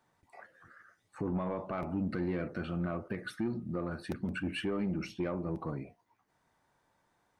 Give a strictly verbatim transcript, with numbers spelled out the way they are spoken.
Formava part d'un taller artesanal tèxtil de la circumscripció industrial d'Alcoi.